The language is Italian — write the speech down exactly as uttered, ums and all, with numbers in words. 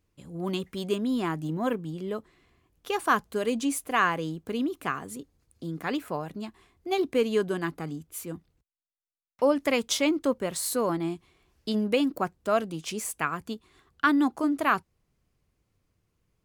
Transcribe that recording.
un'epidemia di morbillo che ha fatto registrare i primi casi in California nel periodo natalizio. Oltre cento persone in ben quattordici stati hanno contratto